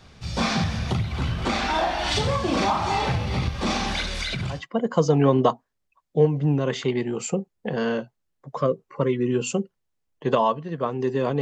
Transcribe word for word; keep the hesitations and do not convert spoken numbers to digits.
Kaç para kazanıyorsun da on bin lira şey veriyorsun. Ee, bu ka- parayı veriyorsun. Dedi abi dedi ben dedi hani